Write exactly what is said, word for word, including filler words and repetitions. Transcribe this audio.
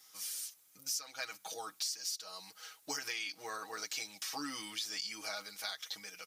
some kind of court system where they where where the king proves that you have in fact committed a